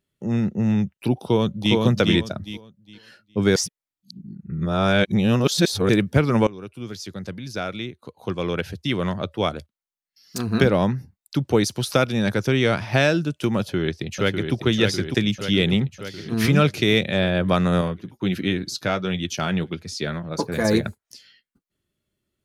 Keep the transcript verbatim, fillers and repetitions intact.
un un trucco di contabilità, ovvero s ma in uno stesso per perdono valore tu dovresti contabilizzarli co col valore effettivo, no, attuale. Mh-mh. Però tu puoi spostarli nella categoria held to maturity, cioè che tu quegli asset te li tieni fino Mh. al che, ehm, vanno quindi fi scadono i dieci anni o quel che siano, la scadenza Okay. che ha.